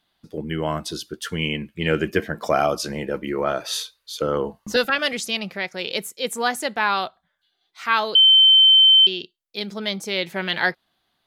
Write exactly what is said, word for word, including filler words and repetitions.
nuances between, you know, the different clouds in A W S. So, so if I'm understanding correctly, it's it's less about how implemented from an architecture